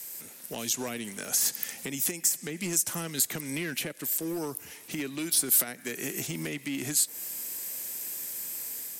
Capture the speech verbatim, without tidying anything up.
while he's writing this. And he thinks maybe his time is coming near. In chapter four, he alludes to the fact that he may be, his